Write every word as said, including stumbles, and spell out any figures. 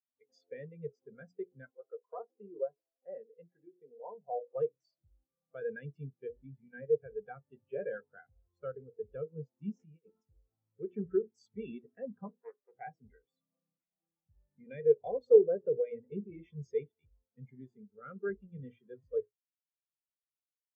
expanding its domestic network across the U S and introducing long-haul flights. By the nineteen fifties, United had adopted jet aircraft, starting with the Douglas D C eight, which improved speed and comfort for passengers. United also led the way in aviation safety, introducing groundbreaking initiatives like